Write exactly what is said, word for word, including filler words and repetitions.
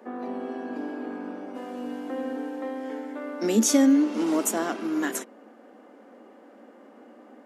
Mädchen, Mutter, Matrix.